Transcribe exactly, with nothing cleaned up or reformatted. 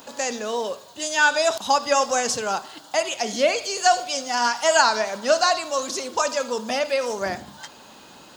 တဲ့လို့ပညာပေးဟောပြောပွဲဆိုတော့အဲ့ဒီအရေးကြီးဆုံးပညာအဲ့ဒါပဲအမျိုးသားဒီမိုကရေစီဖွဲ့ချုပ်ကိုမဲပေးဖို့ပဲ